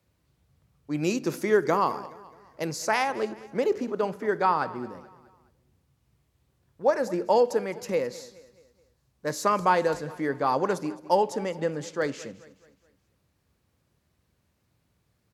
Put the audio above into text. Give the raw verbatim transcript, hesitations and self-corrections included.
We need to fear God. And sadly, many people don't fear God, do they? What is the ultimate test that somebody doesn't fear God? What is the ultimate demonstration?